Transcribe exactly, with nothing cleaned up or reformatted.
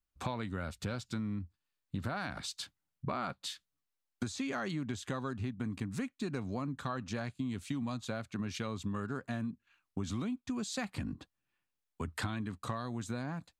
polygraph test and he passed. But the C R U discovered he'd been convicted of one carjacking a few months after Michelle's murder and was linked to a second. What kind of car was that?